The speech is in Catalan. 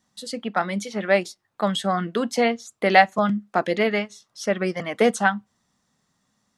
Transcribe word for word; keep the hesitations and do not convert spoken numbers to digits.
diversos equipaments i serveis, com són dutxes, telèfon, papereres, servei de neteja.